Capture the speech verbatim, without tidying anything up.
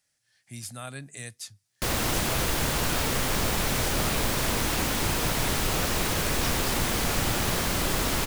He's not an it.